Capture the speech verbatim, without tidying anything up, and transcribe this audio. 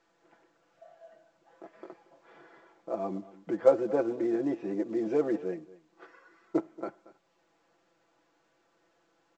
Um, because it doesn't mean anything, it means everything.